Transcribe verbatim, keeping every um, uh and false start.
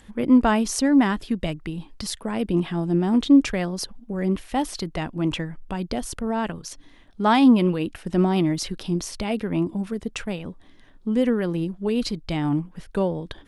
written by Sir Matthew Begbie, describing how the mountain trails were infested that winter by desperados, lying in wait for the miners who came staggering over the trail, literally weighted down with gold.